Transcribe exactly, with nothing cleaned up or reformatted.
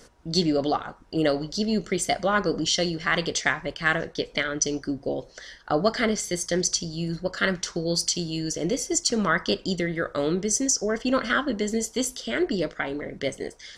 give you a blog. You know, we give you a preset blog, but we show you how to get traffic, how to get found in Google, uh, what kind of systems to use, what kind of tools to use. And this is to market either your own business, or if you don't have a business, this can be a primary business.